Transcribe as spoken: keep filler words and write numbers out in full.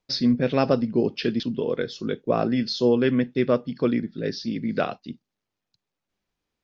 si imperlava di gocce di sudore, sulle quali il sole metteva piccoli riflessi iridati.